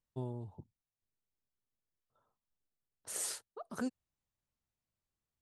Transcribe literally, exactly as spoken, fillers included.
어, 그,